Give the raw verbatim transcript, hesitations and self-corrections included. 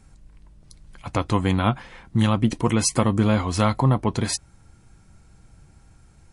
A tato vina měla být podle starobylého zákona potrestána